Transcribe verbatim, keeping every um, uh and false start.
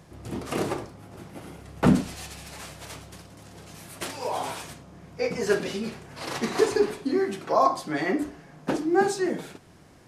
It is a big, it's a huge box, man. It's massive.